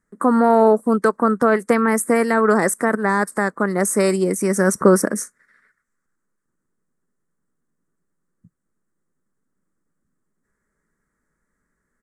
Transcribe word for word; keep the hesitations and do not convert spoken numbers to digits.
como junto con todo el tema este de la Bruja Escarlata, con las series y esas cosas.